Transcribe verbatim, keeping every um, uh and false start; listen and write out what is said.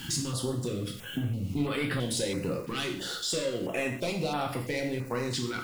six months worth of, mm-hmm. you know, income saved up, right? So, and thank God for family and friends who were like,